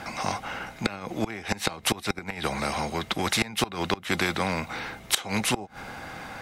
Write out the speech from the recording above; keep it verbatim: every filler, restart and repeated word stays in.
哈。那我也很少做这个内容了哈。我我今天做的我都觉得有种重做。